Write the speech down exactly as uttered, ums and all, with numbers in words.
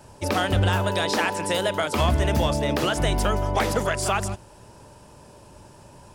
Burn the block with gunshots until it burns often in Boston. Bloodstained turf, white to Red Sox.